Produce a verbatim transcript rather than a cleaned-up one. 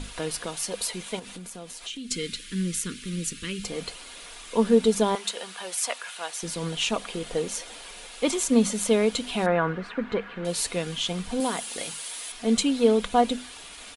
those gossips who think themselves cheated unless something is abated, or who design to impose sacrifices on the shopkeepers, it is necessary to carry on this ridiculous skirmishing politely, and to yield by de